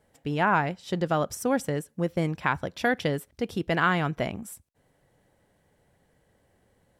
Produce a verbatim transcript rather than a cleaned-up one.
F B I should develop sources within Catholic churches to keep an eye on things.